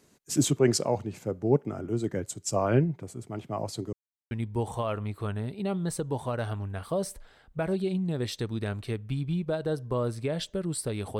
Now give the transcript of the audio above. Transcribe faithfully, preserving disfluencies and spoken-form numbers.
Es ist übrigens auch nicht verboten, ein Lösegeld zu zahlen. Das ist manchmal auch so ein بخار میکنه. اینم مثل بخار همون نخواست. برای این نوشته بودم که بیبی بعد از بازگشت به روستای خود